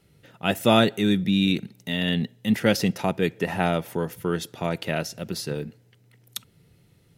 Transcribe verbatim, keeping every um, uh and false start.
I thought it would be an interesting topic to have for a first podcast episode.